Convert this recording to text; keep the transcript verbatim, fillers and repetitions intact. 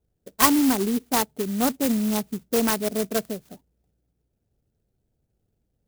animaliza que no tenía sistema de retroceso.